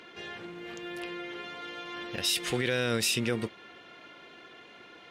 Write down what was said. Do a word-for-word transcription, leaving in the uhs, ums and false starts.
야, 시폭이랑 신경도